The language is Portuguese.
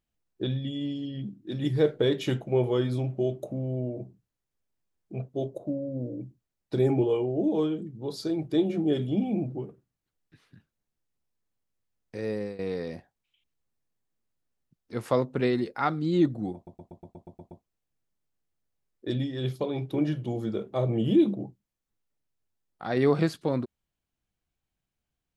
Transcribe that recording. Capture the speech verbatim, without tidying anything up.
ele, ele repete com uma voz um pouco, um pouco trêmula. Oi, você entende minha língua? É, eu falo pra ele, amigo. Ele, ele fala em tom de dúvida. Amigo? Aí eu respondo,